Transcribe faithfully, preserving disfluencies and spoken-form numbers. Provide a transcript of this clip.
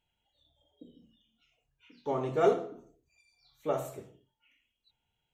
Conical flask के।